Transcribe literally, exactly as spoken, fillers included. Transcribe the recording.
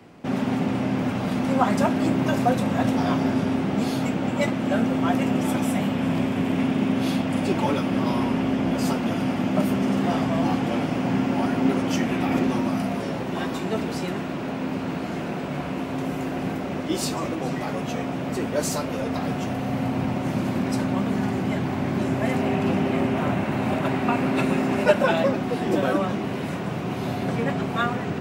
佢壞咗邊都可以仲有一條啊！你你一兩條買啲會塞死。即係改良咯，新嘅。不負責任啊！改良，哇！咁呢個轉就大好多嘛。啊，轉咗條線啦。以前可能都冇咁大個轉，即係而家新嘅有大轉。陳講得啱嘅，而家一定要有大，不不唔會得大。仲有啊，記得銀包咧。